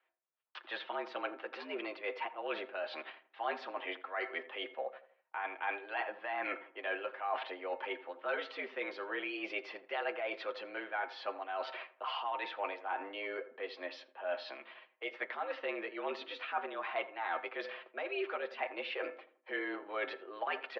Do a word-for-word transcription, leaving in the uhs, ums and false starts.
Just find someone that doesn't even need to be a technology person. Find someone who's great with people. And, and let them, you know, look after your people. Those two things are really easy to delegate or to move out to someone else. The hardest one is that new business person. It's the kind of thing that you want to just have in your head now, because maybe you've got a technician who would like to